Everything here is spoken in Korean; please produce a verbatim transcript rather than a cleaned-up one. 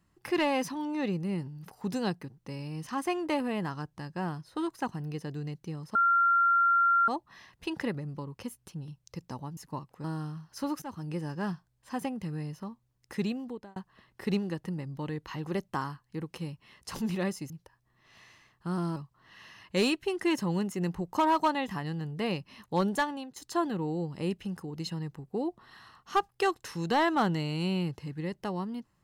피클의 성유리는 고등학교 때 사생대회에 나갔다가 소속사 관계자 눈에 띄어서 핑클의 멤버로 캐스팅이 됐다고 하면 것 같고요. 아, 소속사 관계자가 사생대회에서 그림보다 그림 같은 멤버를 발굴했다. 이렇게 정리를 할 수 있습니다. 아, 에이핑크의 정은지는 보컬 학원을 다녔는데 원장님 추천으로 에이핑크 오디션을 보고 합격 두 달 만에 데뷔를 했다고 합니다.